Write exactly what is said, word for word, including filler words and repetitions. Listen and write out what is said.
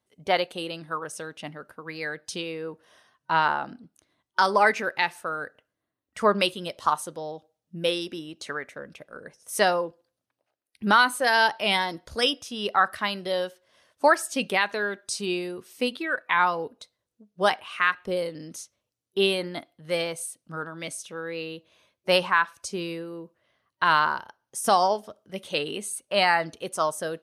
dedicating her research and her career to um, a larger effort toward making it possible maybe to return to Earth. So Massa and Platy are kind of forced together to figure out what happened in this murder mystery. They have to uh, solve the case, and it's also